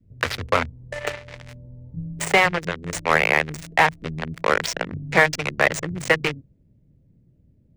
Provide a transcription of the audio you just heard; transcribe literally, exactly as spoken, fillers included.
Sam was on this morning. I was asking him for some parenting advice, and he said he